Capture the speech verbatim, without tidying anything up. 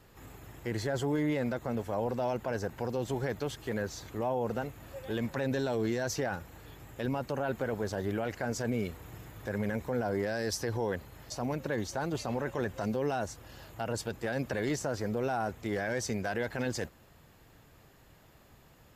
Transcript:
irse a su vivienda cuando fue abordado al parecer por dos sujetos, quienes lo abordan, le emprenden la huida hacia el matorral, pero pues allí lo alcanzan y terminan con la vida de este joven. Estamos entrevistando, estamos recolectando las, las respectivas entrevistas, haciendo la actividad de vecindario acá en el sector.